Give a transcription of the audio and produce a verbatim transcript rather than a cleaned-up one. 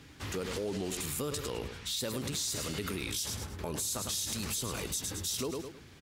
to an almost vertical seventy-seven degrees on such steep sides. Slope